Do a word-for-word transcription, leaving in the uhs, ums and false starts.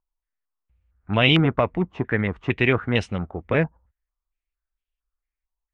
Моими попутчиками в четырехместном купе